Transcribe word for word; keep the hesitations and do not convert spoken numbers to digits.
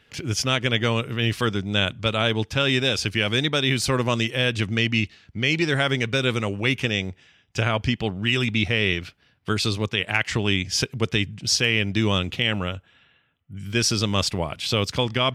It's not going to go any further than that. But I will tell you this. If you have anybody who's sort of on the edge of maybe maybe they're having a bit of an awakening to how people really behave versus what they actually what they say and do on camera, this is a must watch. So it's called God